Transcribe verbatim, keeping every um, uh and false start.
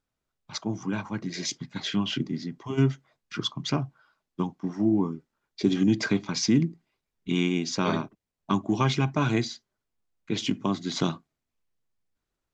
parce qu'on voulait avoir des explications sur des épreuves, des choses comme ça. Donc, pour vous, euh, c'est devenu très facile et Oui. ça encourage la paresse. Qu'est-ce que tu penses de ça?